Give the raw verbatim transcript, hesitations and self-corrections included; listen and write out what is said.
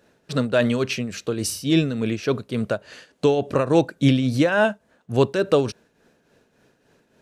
да, не очень, что ли, сильным или еще каким-то, то пророк Илия, вот это уже